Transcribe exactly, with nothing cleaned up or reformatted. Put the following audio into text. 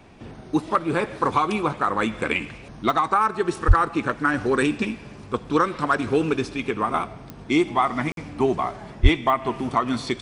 उस पर जो है प्रभावी वह कार्रवाई करें। लगातार जब इस प्रकार की घटनाएं हो रही थी तो तुरंत हमारी होम मिनिस्ट्री के द्वारा एक बार नहीं दो बार, एक बार तो दो हज़ार छह